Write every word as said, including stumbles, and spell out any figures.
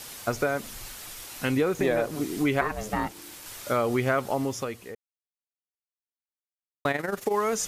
has that. And the other thing yeah. that we, we have, that. Uh, we have almost like a planner for us,